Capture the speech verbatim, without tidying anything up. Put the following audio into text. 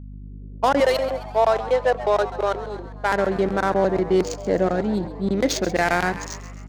آیا این قایق بادبانی برای موارد اضطراری بیمه شده است؟